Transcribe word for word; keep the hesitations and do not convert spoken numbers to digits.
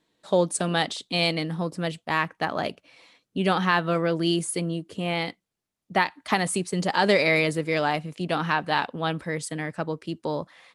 hold so much in and hold so much back that like you don't have a release, and you can't, that kind of seeps into other areas of your life. If you don't have that one person or a couple of people